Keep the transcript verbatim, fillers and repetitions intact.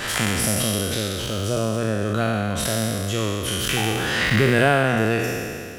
Zarządzania programem Stanu Oddziału Lotniskiego Generalnej Dyrekcji